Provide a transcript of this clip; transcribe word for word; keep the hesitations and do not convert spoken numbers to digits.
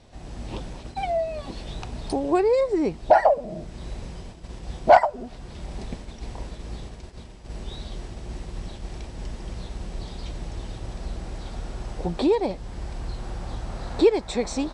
What is it? Well, get it. Get it, Trixie.